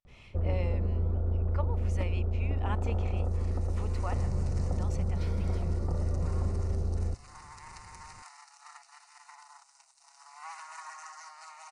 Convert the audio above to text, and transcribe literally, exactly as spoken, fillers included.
Hem, comment vous avez pu intégrer vos toiles dans cette architecture?